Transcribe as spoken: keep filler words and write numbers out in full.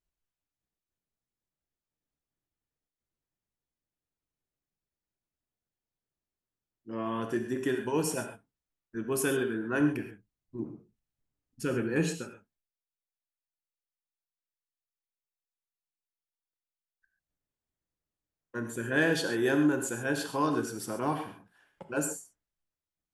اه تديك البوسه، البوسه اللي بالمانجا، البوسه بالقشطه. ما انساهاش ايام، ما انساهاش خالص بصراحه. بس